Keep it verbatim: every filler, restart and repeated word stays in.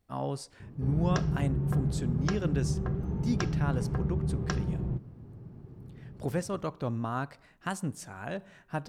aus nur ein funktionierendes digitales Produkt zu kreieren. Professor Doktor Mark Hassenzahl hat